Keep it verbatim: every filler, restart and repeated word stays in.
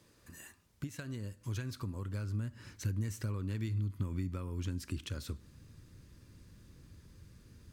Písanie o ženskom orgazme sa dnes stalo nevyhnutnou výbavou ženských časov.